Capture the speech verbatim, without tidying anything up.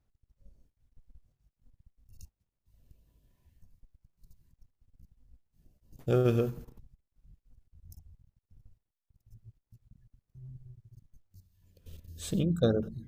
Aham. Sim, cara.